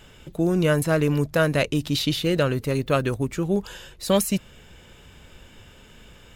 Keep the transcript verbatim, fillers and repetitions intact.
Nyanza, Mutanda et Kishiche dans le territoire de Rutshuru sont situés